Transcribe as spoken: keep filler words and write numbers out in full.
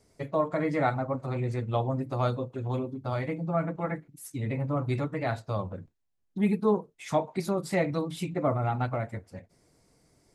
তরকারি যে রান্না করতে হলে যে লবণ দিতে হয়, করতে হলুদ দিতে হয়, এটা কিন্তু তোমার একটা পুরো স্কিল, এটা কিন্তু তোমার ভিতর থেকে আসতে হবে। তুমি কিন্তু সবকিছু হচ্ছে একদম শিখতে পারবে না রান্না করার ক্ষেত্রে।